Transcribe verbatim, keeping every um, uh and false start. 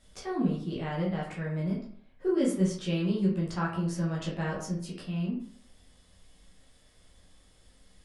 Tell me, he added after a minute, who is this Jamie you've been talking so much about since you came?